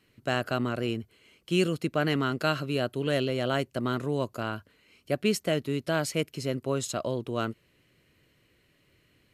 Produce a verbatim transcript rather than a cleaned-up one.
pääkamariin, kiiruhti panemaan kahvia tulelle ja laittamaan ruokaa ja pistäytyi taas hetkisen poissa oltuaan